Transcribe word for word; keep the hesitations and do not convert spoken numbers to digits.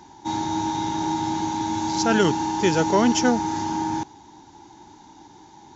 салют ты закончил